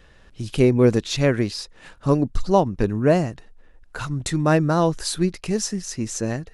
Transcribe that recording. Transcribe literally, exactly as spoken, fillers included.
He came where the cherries hung plump and red. "Come to my mouth, sweet kisses," he said.